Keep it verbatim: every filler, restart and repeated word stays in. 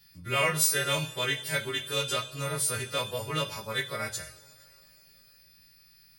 Blood serum ପରୀକ୍ଷାଗୁଡ଼ିକ ଯତ୍ନର ସହିତ ବହୁଳ ଭାବରେ କରାଯାଏ।